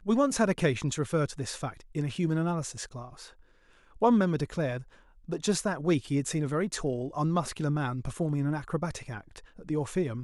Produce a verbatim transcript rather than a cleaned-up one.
We once had occasion to refer to this fact in a human analysis class. One member declared that just that week he had seen a very tall, unmuscular man performing an acrobatic act at the Orpheum,